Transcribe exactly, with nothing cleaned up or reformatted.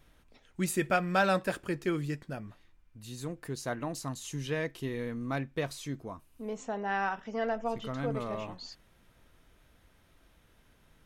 Oui, c'est pas mal interprété au Vietnam. Disons que ça lance un sujet qui est mal perçu, quoi. Mais ça n'a rien à voir c'est du tout même, avec euh... la chance.